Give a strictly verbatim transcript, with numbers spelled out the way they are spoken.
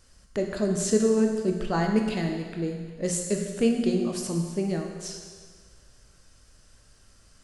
that considerate reply mechanically, as if thinking of something else.